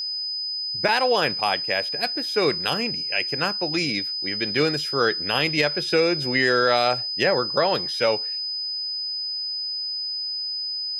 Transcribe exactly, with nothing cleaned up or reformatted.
Battle Line Podcast, episode ninety. I cannot believe we've been doing this for ninety episodes. We're, uh, yeah, we're growing. So